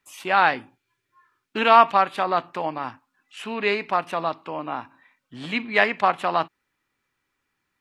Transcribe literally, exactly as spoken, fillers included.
Siyah. Irak'ı parçalattı ona. Suriye'yi parçalattı ona. Libya'yı parçalattı.